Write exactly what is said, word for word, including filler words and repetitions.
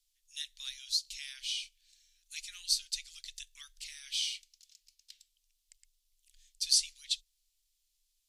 NetBIOS cache. I can also take a look at the A R P cache to see which